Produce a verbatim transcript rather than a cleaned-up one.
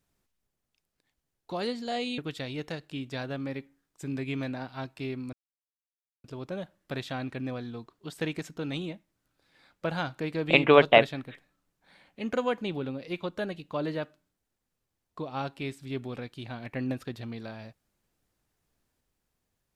College life को चाहिए था कि ज़्यादा मेरे ज़िंदगी में ना आके, मतलब होता है ना परेशान करने वाले लोग, उस तरीके से तो नहीं है। पर हाँ, कभी कभी इंट्रोवर्ट बहुत टाइप। परेशान करते हैं। इंट्रोवर्ट नहीं बोलूँगा, एक होता है ना कि कॉलेज आपको आके इस- ये बोल रहा है कि हाँ अटेंडेंस का झमेला है।